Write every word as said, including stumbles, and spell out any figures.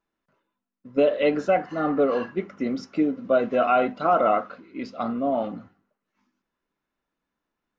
The exact number of victims killed by the Aitarak is unknown.